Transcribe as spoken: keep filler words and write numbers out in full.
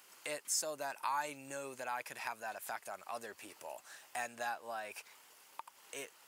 it so that I know that I could have that effect on other people, and that like it